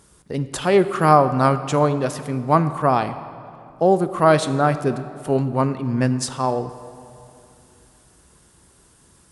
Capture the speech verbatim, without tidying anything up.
The entire crowd now joined as if in one cry. All the cries united formed one immense howl.